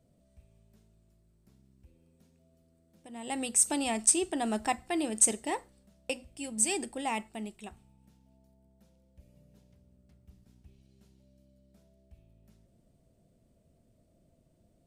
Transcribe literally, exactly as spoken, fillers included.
இப்போ நல்லா மிக்ஸ் பண்ணியாச்சு. இப்போ நம்ம கட் பண்ணி வச்சுருக்க எக் க்யூப்ஸே இதுக்குள்ளே ஆட் பண்ணிக்கலாம்.